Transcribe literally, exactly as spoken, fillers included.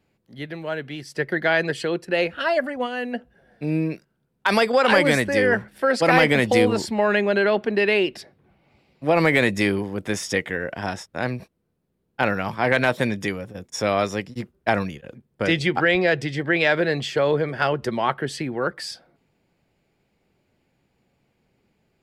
You didn't want to be sticker guy in the show today? Hi, everyone. Mm, I'm like, what am I, I going to do? First what guy am I going to do this morning when it opened at eight. What am I going to do with this sticker? Uh, I'm, I don't know. I got nothing to do with it. So I was like, you, I don't need it. But did you bring, uh, did you bring Evan and show him how democracy works?